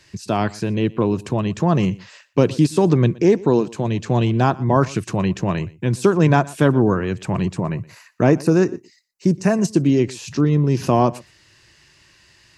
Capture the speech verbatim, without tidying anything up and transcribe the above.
stocks in April of twenty twenty, but he sold them in April of twenty twenty, not March of twenty twenty, and certainly not February of twenty twenty, right? So that he tends to be extremely thoughtful